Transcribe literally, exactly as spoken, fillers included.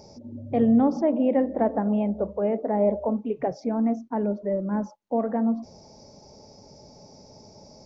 El no seguir el tratamiento puede traer complicaciones a los demás órganos.